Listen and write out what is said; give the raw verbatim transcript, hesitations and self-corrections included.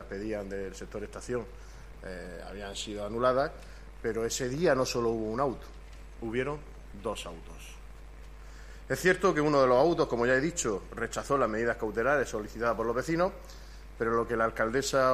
pedían del sector estación eh, habían sido anuladas, pero ese día no solo hubo un auto, hubieron dos autos. Es cierto que uno de los autos, como ya he dicho, rechazó las medidas cautelares solicitadas por los vecinos, pero lo que la alcaldesa